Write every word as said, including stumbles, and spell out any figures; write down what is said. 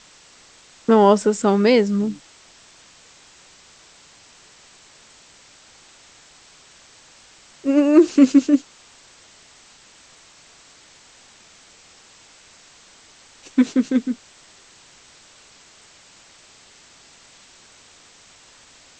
Nossa, são mesmo? Hum.